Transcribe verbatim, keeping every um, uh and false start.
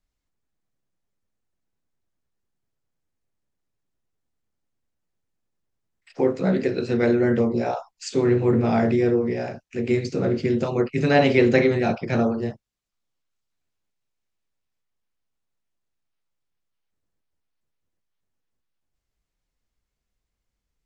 Fortnite भी खेलते, जैसे वैलोरेंट हो गया, स्टोरी मोड में आरडीआर हो गया, मतलब गेम्स तो मैं भी खेलता हूँ बट इतना नहीं खेलता कि मेरी आंखें खराब हो जाए।